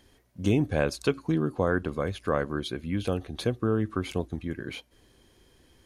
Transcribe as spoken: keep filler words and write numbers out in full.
Gamepads typically require device drivers if used on contemporary personal computers.